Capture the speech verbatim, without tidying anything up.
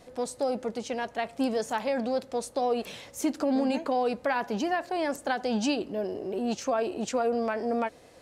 postoj për të qenë atraktive, sa herë duhet postoj, si të komunikoj, pra të gjitha këto janë strategji, i quaj në marketing.